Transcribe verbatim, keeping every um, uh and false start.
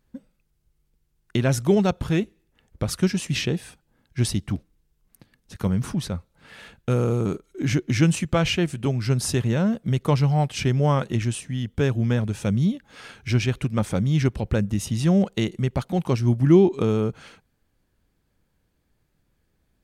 Et la seconde après, parce que je suis chef, je sais tout. C'est quand même fou ça. Euh, je, je ne suis pas chef, donc je ne sais rien, mais quand je rentre chez moi et je suis père ou mère de famille, je gère toute ma famille, je prends plein de décisions, et, mais par contre quand je vais au boulot... Euh,